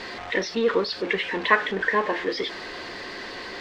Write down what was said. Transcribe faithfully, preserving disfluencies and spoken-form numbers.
Das Virus wird durch Kontakt mit Körperflüssigkeiten